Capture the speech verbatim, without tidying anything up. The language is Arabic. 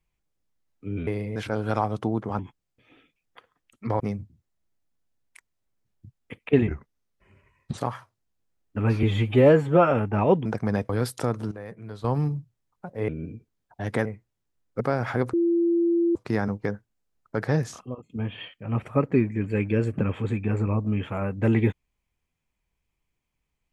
وشغال على طول وعن اتنين. الكلى. صح. ده مش جهاز بقى، ده عضو. عندك مناعة ويا اسطى النظام هكذا بقى حاجة يعني وكده فجهاز. خلاص ماشي، انا افتكرت زي الجهاز التنفسي، الجهاز الهضمي، فده اللي جه